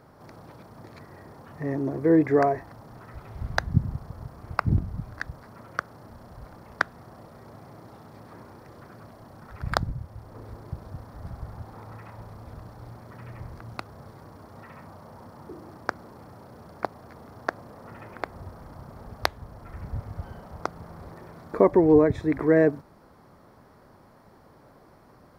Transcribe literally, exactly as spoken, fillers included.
and uh, very dry. Copper will actually grab